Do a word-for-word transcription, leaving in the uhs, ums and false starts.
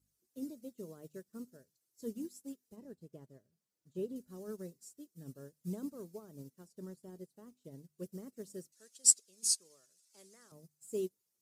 Individualize your comfort so you sleep better together. J D Power ranked Sleep Number number one in customer satisfaction with mattresses purchased in-store. And now, save